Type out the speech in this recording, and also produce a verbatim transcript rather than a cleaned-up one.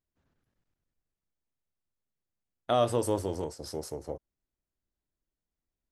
ああ、そうそうそうそうそうそうそうそう。